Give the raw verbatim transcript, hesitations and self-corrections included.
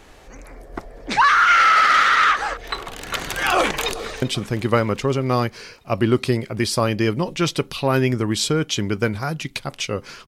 Thank you very much. Roger and I, I'll be looking at this idea of not just applying the researching, but then how do you capture